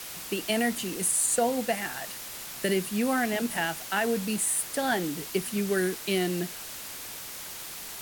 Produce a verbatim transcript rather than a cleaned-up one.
The energy is so bad that if you are an empath, I would be stunned if you were in